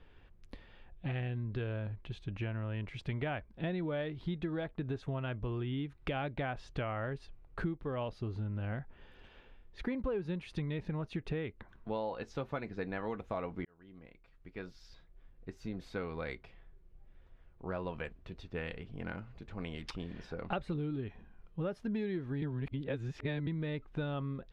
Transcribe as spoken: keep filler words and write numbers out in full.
And uh, just a generally interesting guy. Anyway, he directed this one, I believe. Gaga stars. Cooper also's in there. Screenplay was interesting. Nathan, what's your take? Well, it's so funny because I never would have thought it would be a remake because it seems so, like, relevant to today, you know, to twenty eighteen. So absolutely. Well, that's the beauty of remakes. We make them